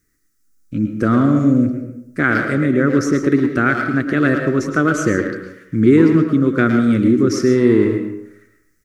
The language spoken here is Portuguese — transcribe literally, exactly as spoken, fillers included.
Então, cara, é melhor você acreditar que naquela época você estava certo. Mesmo que no caminho ali você